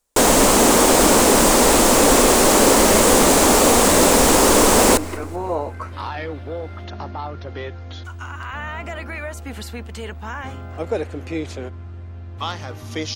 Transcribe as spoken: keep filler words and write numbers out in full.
For a walk. I walked about a bit. I got a great recipe for sweet potato pie. I've got a computer. I have fish.